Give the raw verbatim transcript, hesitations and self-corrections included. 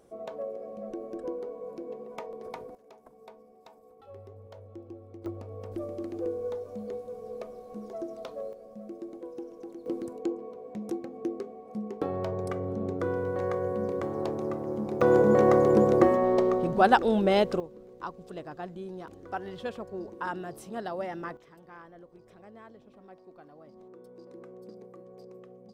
Wala un metro akupfuleka ka linya para leswi swa ku a mathinga lawa ya makhangana loko yi khangana leswi swa makuka lawa